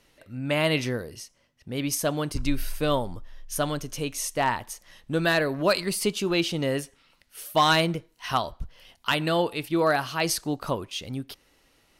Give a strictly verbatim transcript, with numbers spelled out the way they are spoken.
managers, maybe someone to do film, someone to take stats. No matter what your situation is, find help. I know if you are a high school coach and you